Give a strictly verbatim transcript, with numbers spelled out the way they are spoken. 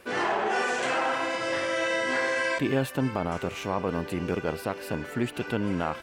Die ersten Banater Schwaben und die Bürger Sachsen flüchteten nach